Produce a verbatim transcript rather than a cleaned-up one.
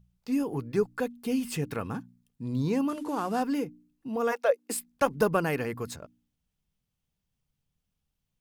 त्यो उद्योगका केही क्षेत्रमा नियमनको अभावले मलाई त स्तब्ध बनाइरहेको छ।